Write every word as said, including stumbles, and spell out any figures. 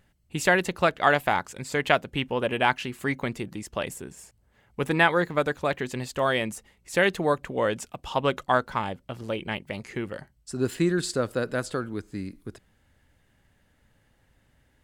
He started to collect artifacts and search out the people that had actually frequented these places. With a network of other collectors and historians, he started to work towards a public archive of late-night Vancouver. So the theater stuff, that, that started with the... with.